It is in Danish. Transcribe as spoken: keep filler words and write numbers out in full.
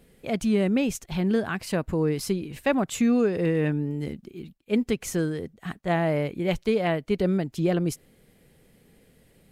Ja, de mest handlede aktier på C femogtyve øh, indekset, der, ja, det er, det er dem, de er allermest